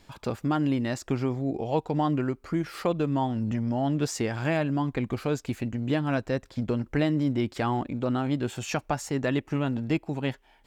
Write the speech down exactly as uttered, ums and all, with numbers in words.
Art of Manliness que je vous recommande le plus chaudement du monde. C'est réellement quelque chose qui fait du bien à la tête, qui donne plein d'idées, qui donne envie de se surpasser, d'aller plus loin, de découvrir